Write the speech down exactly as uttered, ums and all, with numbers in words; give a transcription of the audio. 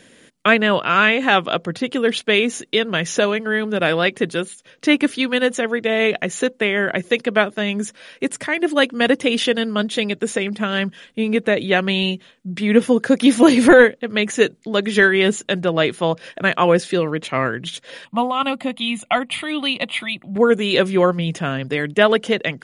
I know I have a particular space in my sewing room that I like to just take a few minutes every day. I sit there, I think about things. It's kind of like meditation and munching at the same time. You can get that yummy, beautiful cookie flavor. It makes it luxurious and delightful, and I always feel recharged. Milano cookies are truly a treat worthy of your me time. They are delicate and